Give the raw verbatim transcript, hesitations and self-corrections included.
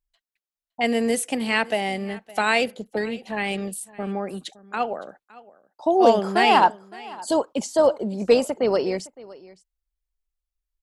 And then this can happen five to thirty times or more each hour. Holy crap. Night. So if so basically what you're